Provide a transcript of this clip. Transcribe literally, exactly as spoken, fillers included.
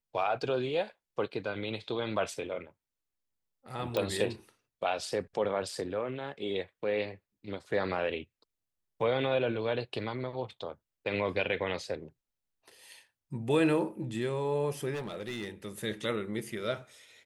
cuatro días porque también estuve en Barcelona. Ah, muy bien. Entonces pasé por Barcelona y después me fui a Madrid. Fue uno de los lugares que más me gustó, tengo que reconocerlo. Bueno, yo soy de Madrid, entonces, claro, es mi ciudad.